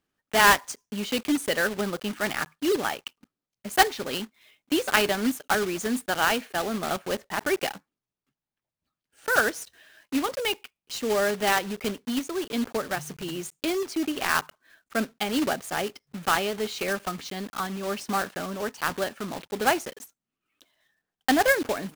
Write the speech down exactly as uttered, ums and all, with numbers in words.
that you should consider when looking for an app you like. Essentially, these items are reasons that I fell in love with Paprika. First, you want to make sure that you can easily import recipes into the app from any website via the share function on your smartphone or tablet from multiple devices. Another important